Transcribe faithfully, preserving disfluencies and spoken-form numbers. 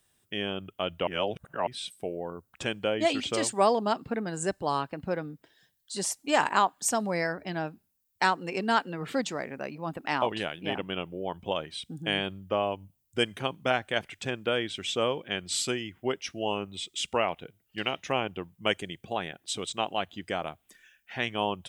in a dog ice for ten days yeah, or so. Yeah, you could just roll them up and put them in a Ziploc and put them just, yeah, out somewhere in a, out in the, not in the refrigerator though. You want them out. Oh yeah, you yeah. need them in a warm place. Mm-hmm. And um, then come back after ten days or so and see which ones sprouted. You're not trying to make any plants, so it's not like you've got to hang on